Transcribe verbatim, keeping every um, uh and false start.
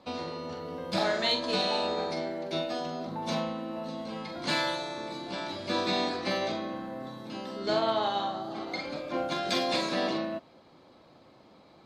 are making love.